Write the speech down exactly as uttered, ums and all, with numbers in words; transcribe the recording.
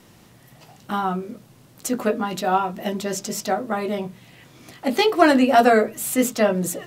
um, to quit my job and just to start writing. I think one of the other systems